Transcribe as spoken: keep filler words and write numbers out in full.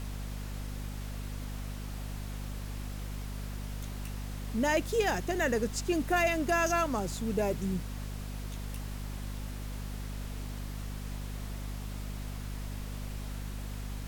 Nakiya tana daga cikin kayan gara masu daɗi.